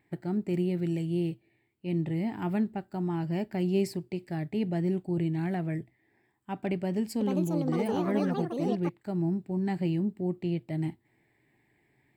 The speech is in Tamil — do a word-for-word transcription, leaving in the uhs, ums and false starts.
பக்கம் தெரியவில்லையே என்று அவன் பக்கமாக கையை சுட்டிக்காட்டி பதில் கூறினாள் அவள். அப்படி பதில் சொல்லும்போது அவள் முகத்தில் வெட்கமும் புன்னகையும் போட்டியிட்டன.